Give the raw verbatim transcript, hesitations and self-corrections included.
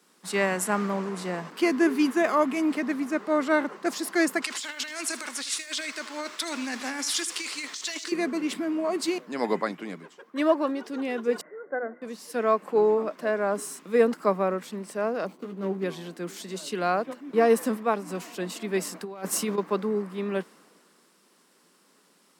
gdzie za mną ludzie. Kiedy widzę ogień, kiedy widzę pożar, to wszystko jest takie przerażające, bardzo świeże i to było trudne dla nas wszystkich. Szczęśliwie byliśmy młodzi. Nie mogła pani tu nie być? Nie mogło mnie tu nie być. Staram się być co roku. Teraz wyjątkowa rocznica, a trudno uwierzyć, że to już trzydzieści lat. Ja jestem w bardzo szczęśliwej sytuacji, bo po długim leczeniu